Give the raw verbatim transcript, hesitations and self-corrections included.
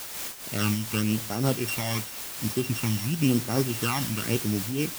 Ähm, denn Daimler e V inzwischen schon siebenunddreißig Jahre in der Automobil-